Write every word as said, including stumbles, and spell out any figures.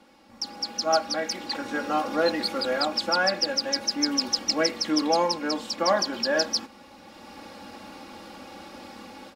Not making because they're not ready for the outside, and if you wait too long, they'll starve to death.